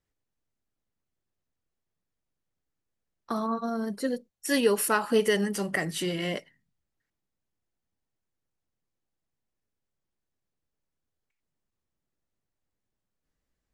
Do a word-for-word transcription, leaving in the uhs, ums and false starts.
哦，就是自由发挥的那种感觉。